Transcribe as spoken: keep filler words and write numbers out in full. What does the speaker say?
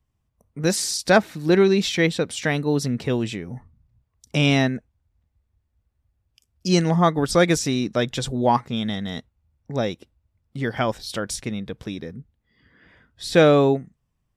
this stuff literally straight up strangles and kills you. And in Hogwarts Legacy, like, just walking in it, like, your health starts getting depleted. So